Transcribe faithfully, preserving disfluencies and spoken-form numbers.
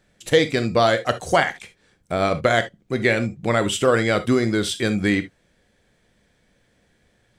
taken by a quack uh, back, again, when I was starting out doing this in the